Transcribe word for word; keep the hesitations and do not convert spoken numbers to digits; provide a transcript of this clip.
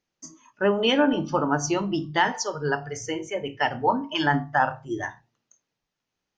reunieron información vital sobre la presencia de carbón en la Antártida.